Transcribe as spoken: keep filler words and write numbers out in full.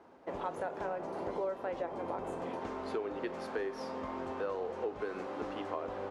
It pops out kind of like a glorified Jack in the Box. So when you get to space, they'll open the pea pod.